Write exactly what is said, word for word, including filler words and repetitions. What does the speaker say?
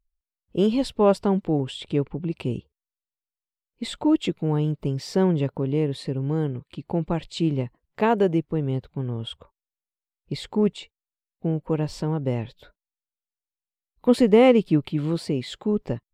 em resposta a um post que eu publiquei. Escute com a intenção de acolher o ser humano que compartilha cada depoimento conosco. Escute com o coração aberto. Considere que o que você escuta